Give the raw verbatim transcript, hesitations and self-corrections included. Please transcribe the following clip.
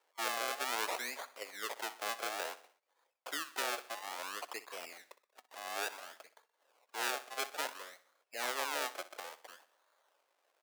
The Imagination of Mister Bunker Lake, Two Days with My Mystic Corner, and Red Magic. Elizabeth Butler, one of the Magic Poetry.